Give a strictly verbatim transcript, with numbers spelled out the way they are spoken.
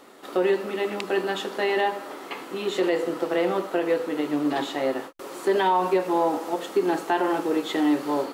Вториот милениум пред нашата ера и железното време од првиот милениум наша ера. Се наоѓа во општина Старо Нагоричане во